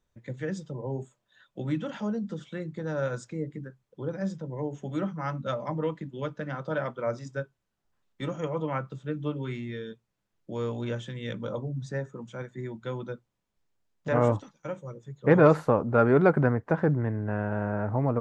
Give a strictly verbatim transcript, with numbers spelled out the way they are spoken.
كان في عزت أبو عوف، وبيدور حوالين طفلين كده أذكياء كده، ولاد عزت أبو عوف، وبيروح مع عند عمرو واكد وواد تاني على طارق عبد العزيز ده، يروحوا يقعدوا مع الطفلين دول وي... و- وعشان يبقى أبوهم مسافر ومش عارف إيه والجو ده. أنت لو اه. شفته هتعرفه على فكرة، ايه ده هو يا أصلا. اسطى؟ ده بيقول لك ده متاخد من هوم